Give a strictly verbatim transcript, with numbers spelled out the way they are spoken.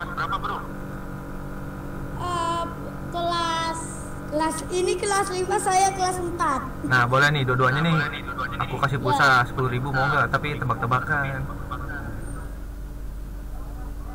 Berapa bro? Uh, kelas kelas ini kelas lima, saya kelas empat. Nah boleh nih dua-duanya nih, aku kasih pulsa sepuluh ribu mau nggak? Tapi tebak-tebakan.